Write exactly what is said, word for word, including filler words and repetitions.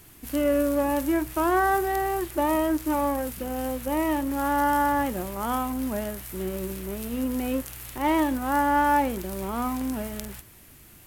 Two of your father's best horses, and ride along with me, me, me, and ride along with me.